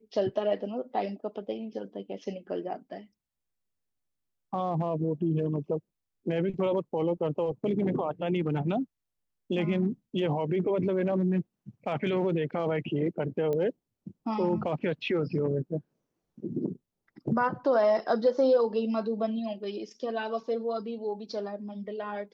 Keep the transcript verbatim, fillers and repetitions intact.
चलता रहता है ना, तो टाइम का पता ही नहीं चलता कैसे निकल जाता है। हाँ हाँ, वो भी है मतलब। मैं भी थोड़ा बहुत फॉलो करता हूँ उसको, लेकिन मेरे को आता नहीं बनाना। हाँ लेकिन ये हॉबी को मतलब है ना, मैंने काफी लोगों को देखा हुआ है कि ये करते हुए, तो हाँ, काफी अच्छी होती है वैसे। बात तो है। अब जैसे ये हो गई मधुबनी हो गई, इसके अलावा फिर वो अभी वो भी चला है मंडला आर्ट,